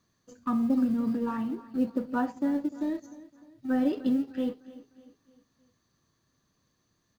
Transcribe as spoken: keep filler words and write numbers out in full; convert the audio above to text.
on the Minobu line with the bus services very infrequent.